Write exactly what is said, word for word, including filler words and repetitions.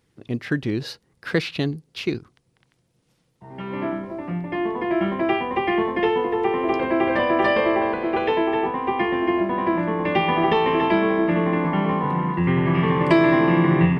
introduce Christian Chu.